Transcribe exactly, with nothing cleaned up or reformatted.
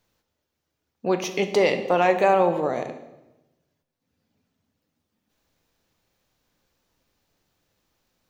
Which it did, but I got over it.